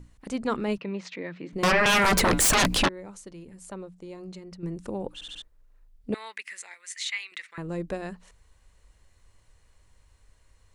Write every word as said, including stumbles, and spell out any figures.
I did not make a mystery of his name to excite curiosity, as some of the young gentlemen thought, nor because I was ashamed of my low birth.